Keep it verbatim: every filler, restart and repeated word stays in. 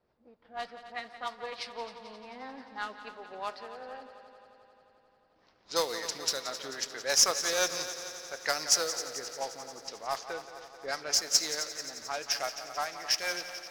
We try to plant some vegetable hier. Now give it water. So, jetzt muss er natürlich bewässert werden, das Ganze, und jetzt braucht man nur zu warten. Wir haben das jetzt hier in den Halbschatten reingestellt,